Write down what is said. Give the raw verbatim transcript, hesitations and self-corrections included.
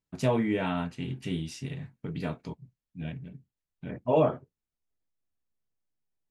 教育啊，这这一些会比较多。对对对，偶尔。